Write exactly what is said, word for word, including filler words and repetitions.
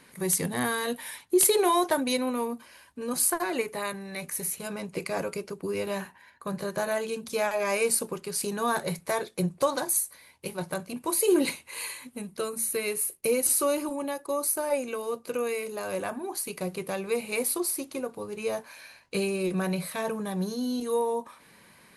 profesional. Y si no, también uno no sale tan excesivamente caro que tú pudieras contratar a alguien que haga eso, porque si no, a- estar en todas es bastante imposible. Entonces, eso es una cosa y lo otro es la de la música, que tal vez eso sí que lo podría eh, manejar un amigo